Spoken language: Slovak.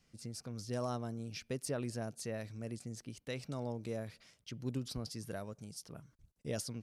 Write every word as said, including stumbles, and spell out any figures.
medicínskom vzdelávaní, špecializáciách, medicínskych technológiách či budúcnosti zdravotníctva. Ja som